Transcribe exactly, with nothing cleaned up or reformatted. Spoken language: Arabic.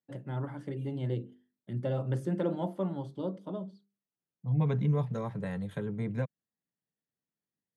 إحنا هنروح آخر الدنيا ليه؟ أنت لو بس أنت لو موفّر مواصلات خلاص. هم بادئين واحدة واحدة يعني خل بيبدأوا